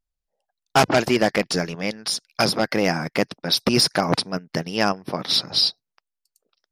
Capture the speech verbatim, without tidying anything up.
A partir d'aquests aliments es va crear aquest pastís que els mantenia amb forces.